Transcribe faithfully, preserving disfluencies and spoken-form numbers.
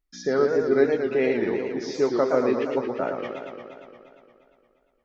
Cenas de Grand Canyon e seu cavalete portátil.